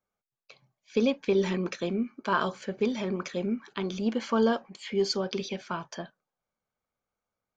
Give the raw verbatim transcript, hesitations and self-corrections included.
Philipp Wilhelm Grimm war auch für Wilhelm Grimm ein liebevoller und fürsorglicher Vater.